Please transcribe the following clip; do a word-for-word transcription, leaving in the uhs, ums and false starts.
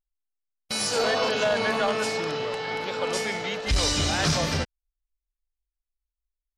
Nicht alles sauber. Ich kann nur beim Video einfach